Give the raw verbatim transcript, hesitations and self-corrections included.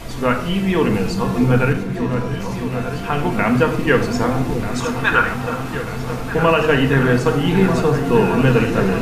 제가 이 위 오르면서 은메달을 한국 남자 피겨 역사상 첫 메달입니다. 뿐만 아니라 이 대회에서 이혜인 선수도 은메달을 따는